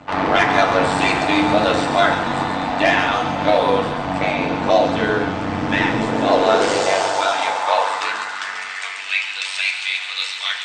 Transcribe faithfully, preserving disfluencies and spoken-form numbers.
Rack up a safety for the Spartans. Down goes Kane Coulter, Matt Mullen, and William Golston complete the safety for the Spartans.